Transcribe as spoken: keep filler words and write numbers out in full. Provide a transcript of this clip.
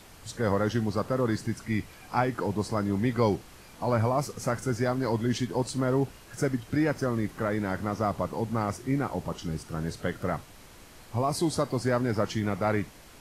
ruského režimu za teroristický aj k odoslaniu migov. Ale Hlas sa chce zjavne odlíšiť od Smeru, chce byť priateľný v krajinách na západ od nás i na opačnej strane spektra. Hlasu sa to zjavne začína dariť.